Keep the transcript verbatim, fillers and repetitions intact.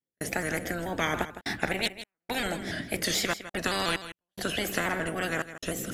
è stato eletto il nuovo Papa, a premiare l'uomo e ci usciva tutto su Instagram di quello che era successo.